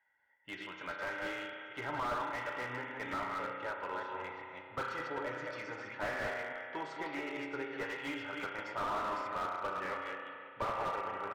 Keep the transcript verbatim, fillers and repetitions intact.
یہ سوچنا چاہیے کہ ہم آج انٹرٹینمنٹ کے نام پر کیا پروس رہے ہیں۔ بچے کو ایسی چیزیں سکھائے جائیں تو اس کے لیے اس طرح کی اشلیل حرکتیں سامان سی بات بن جائے۔